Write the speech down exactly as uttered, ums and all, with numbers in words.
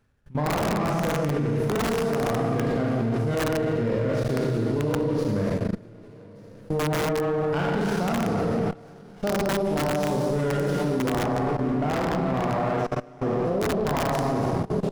My master in the first time that had been very there says the world was made. For understandable, whole flocks of birds flew out with mountain eyes from all parts of the bush.